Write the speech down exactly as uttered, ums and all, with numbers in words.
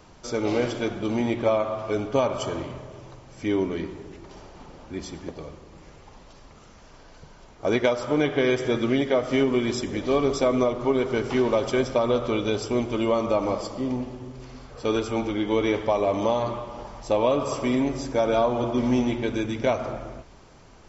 Se numește Duminica Întoarcerii Fiului Risipitor. Adică a spune că este Duminica Fiului Risipitor înseamnă a-L pune pe Fiul acesta alături de Sfântul Ioan Damaschin sau de Sfântul Grigorie Palama sau alți sfinți care au o duminică dedicată.